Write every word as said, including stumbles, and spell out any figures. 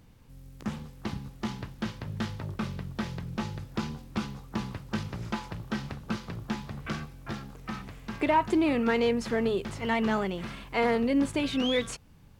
Good afternoon, my name is Ronit. And I'm Melanie. And in the station we're...